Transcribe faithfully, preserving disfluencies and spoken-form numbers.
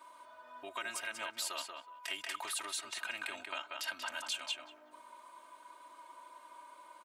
오가는 사람이 없어 데이트 코스로 선택하는 경우가 참 많았죠.